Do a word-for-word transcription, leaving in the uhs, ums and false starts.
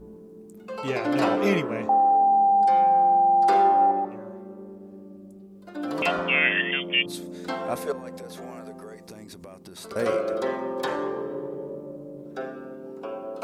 Yeah, no, anyway. I feel like that's one of the great things about this state.